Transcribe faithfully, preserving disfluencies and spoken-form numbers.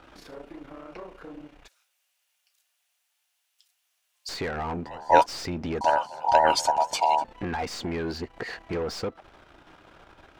Sierra, yeah. C D. Nice music. Yo, what's up?